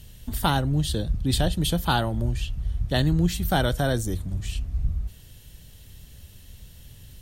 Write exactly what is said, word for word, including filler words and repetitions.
فرموشه، ریشش میشه فراموش، یعنی موشی فراتر از یک موش.